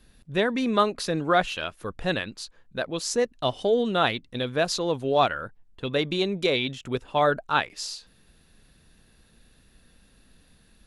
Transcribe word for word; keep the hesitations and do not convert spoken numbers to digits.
There be monks in Russia, for penance, that will sit a whole night in a vessel of water till they be engaged with hard ice.